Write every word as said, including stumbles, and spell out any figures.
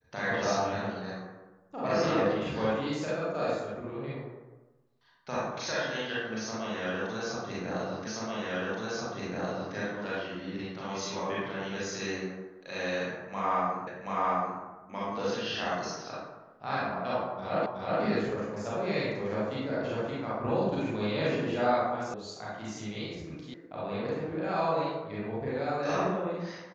Tarde assim pra mim, né? Não, Mas tudo bem, a gente pode se adaptar, isso não é problema nenhum. tá, o que você acha da gente já começar amanhã? Já tô nessa pegada, começar amanhã, já tô nessa pegada, não quero mudar de vida, então esse hobby pra mim vai ser é, uma, uma, uma mudança de chave, assim, sabe? Ah, não, não, mara- maravilha, a gente pode começar amanhã, então já fica, já fica pronto de manhã, já, já começa os aquecimentos, porque amanhã vai ter a primeira aula, hein? E eu não vou pegar leve Tá. não, hein?